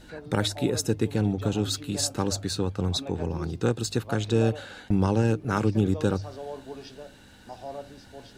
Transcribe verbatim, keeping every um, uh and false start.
Pražský estetik Jan Mukařovský stal spisovatelem z povolání. To je prostě v každé malé národní literatuře.